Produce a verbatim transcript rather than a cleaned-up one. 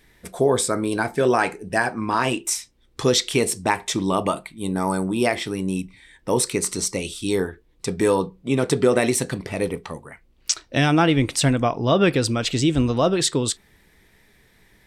Of course, I mean, I feel like that might push kids back to Lubbock, you know, and we actually need those kids to stay here to build, you know, to build at least a competitive program. And I'm not even concerned about Lubbock as much, because even the Lubbock schools,